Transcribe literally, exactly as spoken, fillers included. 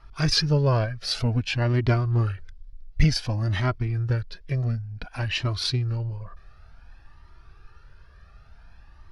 I see the lives for which I lay down mine, peaceful and happy in that England I shall see no more.